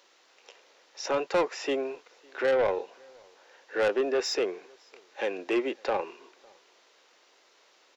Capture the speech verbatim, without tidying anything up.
Santokh Singh Grewal, Ravinder Singh, and David Tam.